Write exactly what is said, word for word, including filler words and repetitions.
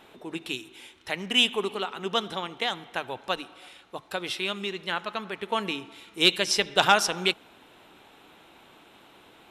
కొడుకే. తండ్రి కొడుకుల అనుబంధం అంటే అంత గొప్పది. ఒక్క విషయం మీరు జ్ఞాపకం పెట్టుకోండి, ఏకశబ్ద సమ్యక్